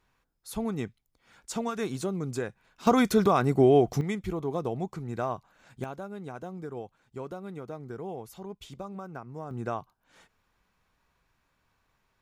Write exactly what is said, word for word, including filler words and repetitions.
성우님, 청와대 이전 문제 하루 이틀도 아니고 국민 피로도가 너무 큽니다. 야당은 야당대로, 여당은 여당대로 서로 비방만 난무합니다.